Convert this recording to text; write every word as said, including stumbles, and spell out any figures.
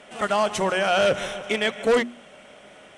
कड़ा छोड़िया है, इन्हें कोई